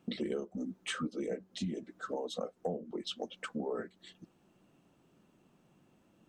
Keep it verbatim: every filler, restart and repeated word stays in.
open to the idea because I've always wanted to work